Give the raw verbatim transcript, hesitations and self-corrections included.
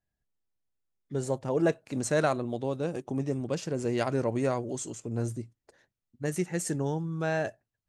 بالظبط، هقول لك مثال على الموضوع ده. الكوميديا المباشره زي علي ربيع وأس والناس دي، الناس دي تحس ان هم